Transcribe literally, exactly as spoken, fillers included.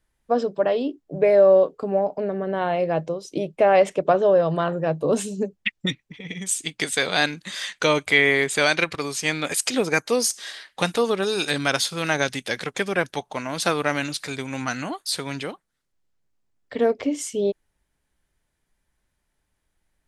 Paso por ahí, veo como una manada de gatos y cada vez que paso veo más gatos. Sí, que se van, como que se van reproduciendo. Es que los gatos, ¿cuánto dura el embarazo de una gatita? Creo que dura poco, ¿no? O sea, dura menos que el de un humano, según yo. Creo que sí.